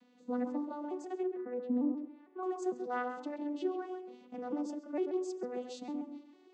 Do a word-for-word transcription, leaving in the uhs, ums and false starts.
Wonderful moments of encouragement, moments of laughter and joy, and moments of great inspiration.